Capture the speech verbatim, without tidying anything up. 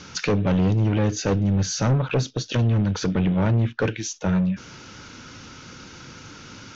Хроническая болезнь является одним из самых распространенных заболеваний в Кыргызстане.